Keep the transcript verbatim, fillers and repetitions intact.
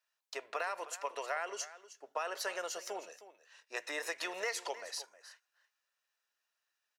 Και μπράβο τους Πορτογάλους που πάλεψαν για να σωθούν. Γιατί ήρθε και η UNESCO μέσα.